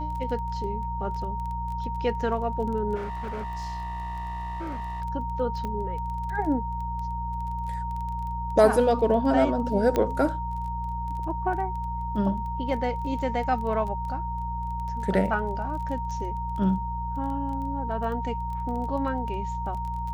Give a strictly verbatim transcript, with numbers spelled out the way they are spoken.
그치. 맞아. 깊게 들어가 보면은 그렇지. 음, 그것도 좋네. 음, 자, 마지막으로 하나만 더 나이스. 해볼까? 어, 그래. 어, 응, 이게 내, 이제 내가 물어볼까? 두, 그래. 난가? 그치. 응, 아, 나 나한테 궁금한 게 있어.